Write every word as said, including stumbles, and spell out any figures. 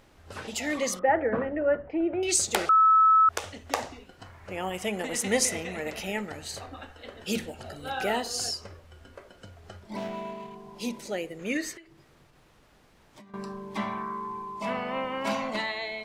He turned his bedroom into a T V studio. The only thing that was missing were the cameras. He'd welcome the guests. He'd play the music.